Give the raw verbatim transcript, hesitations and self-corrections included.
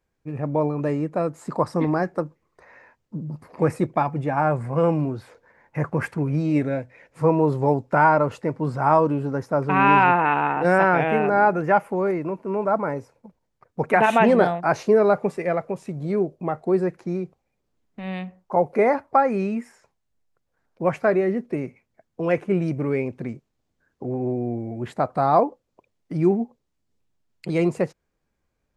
Ele rebolando aí, tá se coçando mais, tá com esse papo de, ah, vamos reconstruir, né? Vamos voltar aos tempos áureos dos Estados Unidos. Ah, Ah, que saca. nada, já foi, não, não dá mais. Porque a Dá mais China, não. a China, ela, cons- ela conseguiu uma coisa que Hum. qualquer país gostaria de ter, um equilíbrio entre o estatal e, o, e a iniciativa.